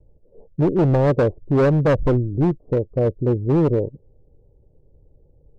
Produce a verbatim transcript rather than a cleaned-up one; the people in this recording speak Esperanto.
Mi imagas kiom da feliĉo kaj plezuro